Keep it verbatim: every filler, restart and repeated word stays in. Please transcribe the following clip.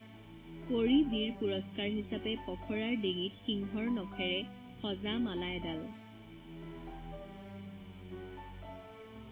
কৰি বীৰ পুৰস্কাৰ হিচাপে পখৰাৰ ডিঙিত সিংহৰ নখেৰে সজা মালা এডাল।